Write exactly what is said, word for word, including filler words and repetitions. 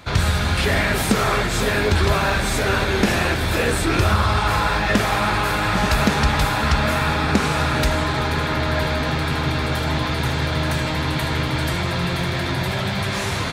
Can't search in glass and live this life.